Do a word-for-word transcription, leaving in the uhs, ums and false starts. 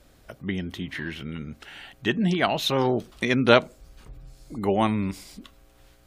being teachers. And didn't he also end up going